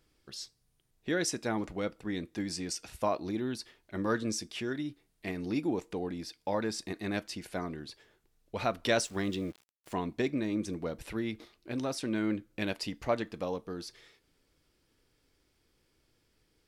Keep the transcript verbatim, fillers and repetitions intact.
Here I sit down with Web three enthusiasts, thought leaders, emerging security and legal authorities, artists, and N F T founders. We'll have guests ranging from big names in Web three and lesser known N F T project developers.